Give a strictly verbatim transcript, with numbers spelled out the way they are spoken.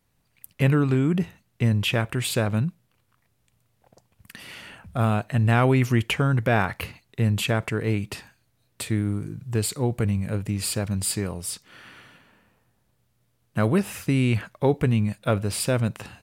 interlude in chapter seven. Uh, and now we've returned back in chapter eight to this opening of these seven seals. Now with the opening of the seventh